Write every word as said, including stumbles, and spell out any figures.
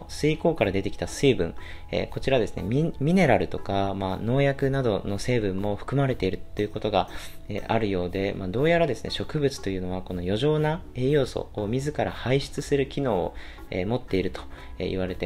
水耕から出てきた水分、えー、こちらですね、ミ, ミネラルとか、まあ、農薬などの成分も含まれているということが、えー、あるようで、まあ、どうやらですね、植物というのはこの余剰な栄養素を自ら排出する機能を、えー、持っていると、えー、言われて